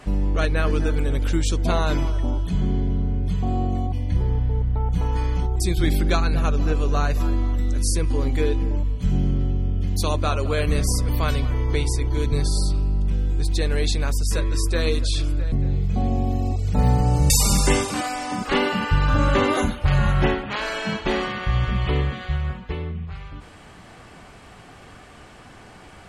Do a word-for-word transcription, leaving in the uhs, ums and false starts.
Right now we're living in a crucial time. It seems we've forgotten how to live a life that's simple and good. It's all about awareness and finding basic goodness. This generation has to set the stage.